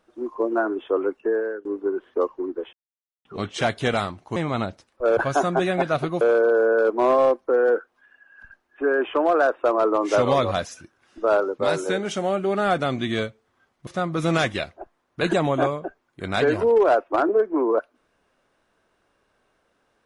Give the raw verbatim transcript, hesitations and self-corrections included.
میکنم انشالله که روز بسیار خوبی داشته. متشکرم. کجایید؟ خواستم بگم یه دفعه گفت ما به شمال هستم الان. شمال هستی؟ بله بله. من سن شما لو ندادم دیگه. گفتم بذار نگم. بگم حالا یا نگم؟ بگو حتما بگو.